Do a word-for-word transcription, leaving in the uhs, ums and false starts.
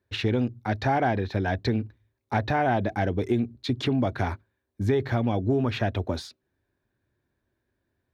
ashirin a tara da talatin a tara da arba'in cikin baka zai kama goma sha takwas.